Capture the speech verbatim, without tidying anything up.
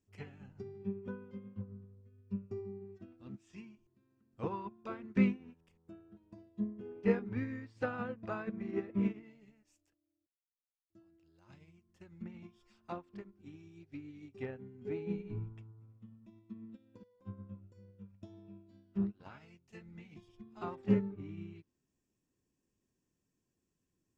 Kerl. Und sieh, ob ein Weg, der Mühsal bei mir ist, und leite mich auf dem ewigen Weg. Und leite mich auf dem ewigen Weg.